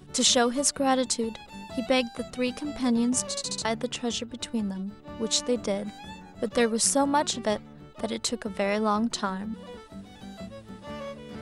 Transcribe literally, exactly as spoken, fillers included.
To show his gratitude, he begged the three companions to divide the treasure between them, which they did, but there was so much of it that it took a very long time.